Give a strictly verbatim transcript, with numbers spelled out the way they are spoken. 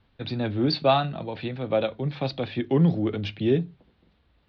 ob sie nervös waren, aber auf jeden Fall war da unfassbar viel Unruhe im Spiel.